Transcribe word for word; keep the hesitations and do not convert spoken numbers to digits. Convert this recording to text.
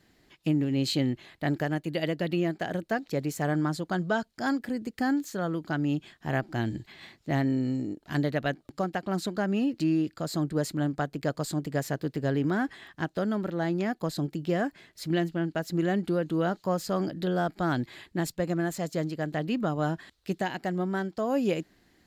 Indonesian. Dan karena tidak ada gading yang tak retak, jadi saran, masukan, bahkan kritikan selalu kami harapkan. Dan Anda dapat kontak langsung kami di nol dua sembilan empat tiga nol tiga satu tiga lima atau nomor lainnya nol tiga sembilan sembilan empat sembilan dua dua nol delapan. Nah, sebagaimana saya janjikan tadi bahwa kita akan memantau yaitu